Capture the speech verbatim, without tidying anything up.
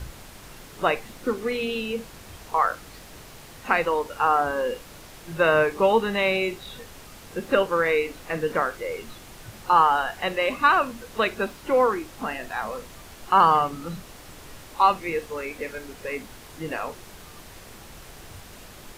like, three arcs titled, uh, the Golden Age, the Silver Age, and the Dark Age. Uh, and they have, like, the stories planned out. Um, obviously, given that they, you know,